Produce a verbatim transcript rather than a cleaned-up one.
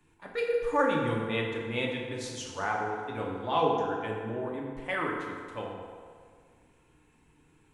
I beg your pardon, young man, demanded Missus Rattle in a louder and more imperative tone.